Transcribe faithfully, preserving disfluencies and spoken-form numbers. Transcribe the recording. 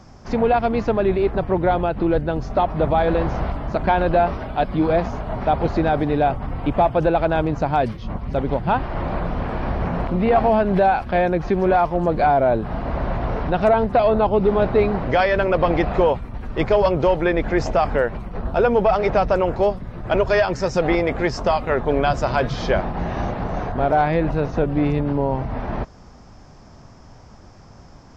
Simula kami sa maliliit na programa tulad ng Stop the Violence sa Canada at U S. Tapos sinabi nila, ipapadala ka namin sa Hajj. Sabi ko, ha? Hindi ako handa, kaya nagsimula akong mag-aral. Nakaraang taon ako dumating. Gaya ng nabanggit ko, ikaw ang doble ni Chris Tucker. Alam mo ba ang itatanong ko? Ano kaya ang sasabihin ni Chris Tucker kung nasa Hajj siya? Marahil sasabihin mo,